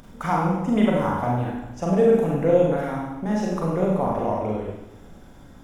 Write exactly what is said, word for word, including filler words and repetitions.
ครั้งที่มีปัญหากันเนี่ยฉันไม่ได้เป็นคนเริ่มนะคะแม่ฉันเป็นคนเริ่มก่อนตลอดเลย